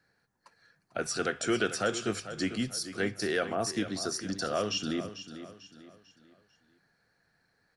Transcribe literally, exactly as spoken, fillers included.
Als Redakteur der Zeitschrift De Gids prägte er maßgeblich das literarische Leben.